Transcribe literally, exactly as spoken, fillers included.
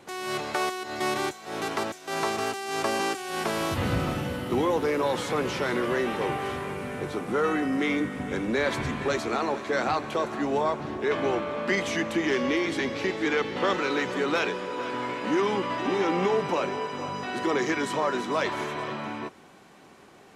The world ain't all sunshine and rainbows. It's a very mean and nasty place, and I don't care how tough you are, it will beat you to your knees and keep you there permanently if you let it. You, me, or nobody is gonna hit as hard as life.